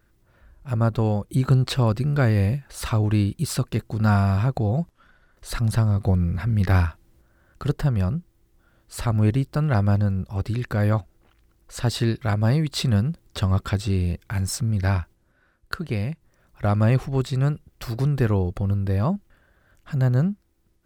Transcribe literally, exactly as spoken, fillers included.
아마도 이 근처 어딘가에 사울이 있었겠구나 하고 상상하곤 합니다. 그렇다면 사무엘이 있던 라마는 어디일까요? 사실 라마의 위치는 정확하지 않습니다. 크게 라마의 후보지는 두 군데로 보는데요. 하나는